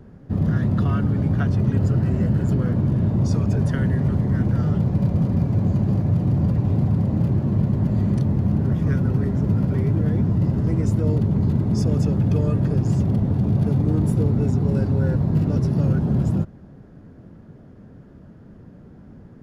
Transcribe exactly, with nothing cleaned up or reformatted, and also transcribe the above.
I can't really catch a glimpse of it yet because we're sort of turning, looking at the looking at the wings of the plane, right? I think it's still sort of dawn because the moon's still visible and we're lots of hours from the start.